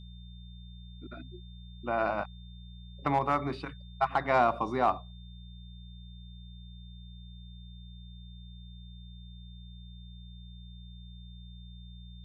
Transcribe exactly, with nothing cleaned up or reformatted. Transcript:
لا لا، ده موضوع ابن الشركة ده حاجة فظيعة.